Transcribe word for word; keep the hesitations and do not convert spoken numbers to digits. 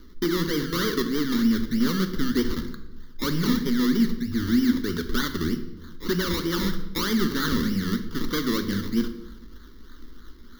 It is a private erroneous conviction, or not in the least degree of depravity, so that we are all desiring to struggle against it